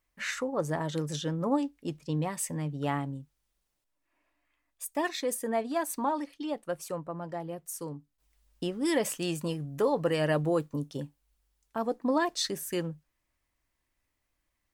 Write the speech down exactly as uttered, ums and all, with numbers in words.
Шо зажил с женой и тремя сыновьями. Старшие сыновья с малых лет во всем помогали отцу, и выросли из них добрые работники. А вот младший сын